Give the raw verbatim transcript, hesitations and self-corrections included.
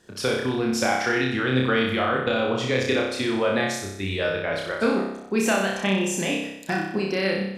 to Cool and Saturated. You're in the graveyard. Uh, what'd you guys get up to uh, next with the uh, the guys' grab? Oh, we saw that tiny snake. Huh. We did.